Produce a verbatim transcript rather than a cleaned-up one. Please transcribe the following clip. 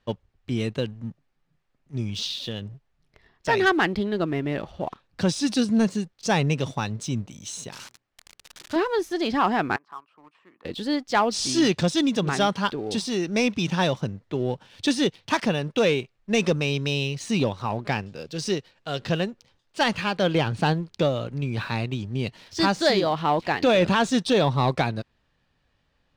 有别的女生，但他蛮听那个妹妹的话。可是就是那是在那个环境底下，可是他们私底下好像也蛮常出去的，就是交集是。可是你怎么知道他就是 maybe 他有很多，就是他可能对那个妹妹是有好感的，就是呃可能在他的两三个女孩里面，他是最有好感的，对，他是最有好感的。